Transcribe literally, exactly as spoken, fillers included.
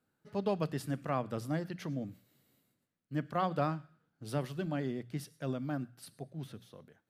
Подобатись неправда. Знаєте чому? Неправда завжди має якийсь елемент спокуси в собі.